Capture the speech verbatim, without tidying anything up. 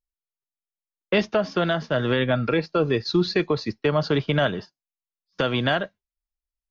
Estas zonas albergan restos de sus ecosistemas originales: sabinar